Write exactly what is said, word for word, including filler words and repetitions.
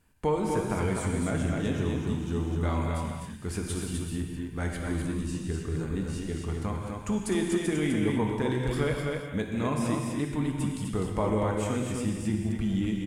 Pause, cet arrêt sur l'image, et bien je vous dis, je vous garantis que cette société va exploser d'ici quelques années, d'ici quelques temps. Tout est, tout est terrible, le cocktail est prêt. Maintenant, c'est les politiques qui peuvent, par leur action, essayer de dégoupiller